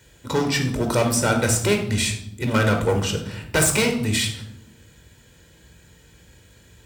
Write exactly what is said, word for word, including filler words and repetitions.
Coaching-Programm sagen, das geht nicht in meiner Branche. Das geht nicht.